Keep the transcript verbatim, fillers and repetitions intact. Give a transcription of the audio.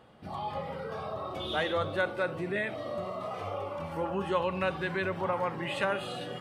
তাই রথযাত্রার দিনে প্রভু জগন্নাথ দেবের ওপর আমার বিশ্বাস,